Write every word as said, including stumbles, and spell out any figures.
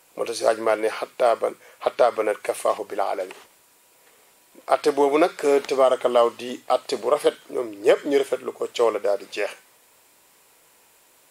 moo tax si Hajji Maalik ne xattaa ban xattaa banat kafaahu bil alami atte boobu nag tabaarakallaahu di atte bu rafet ñoom ñëpp ñu rafetlu ko coow la daal di jeex